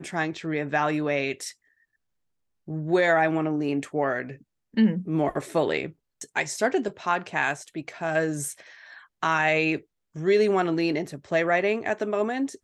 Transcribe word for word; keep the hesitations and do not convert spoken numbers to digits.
trying to reevaluate where I want to lean toward mm-hmm. more fully. I started the podcast because I really want to lean into playwriting at the moment.